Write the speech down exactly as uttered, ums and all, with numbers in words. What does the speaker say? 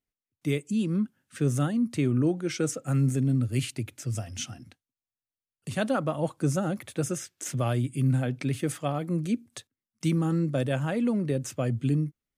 der ihm für sein theologisches Ansinnen richtig zu sein scheint. Ich hatte aber auch gesagt, dass es zwei inhaltliche Fragen gibt, die man bei der Heilung der zwei Blinden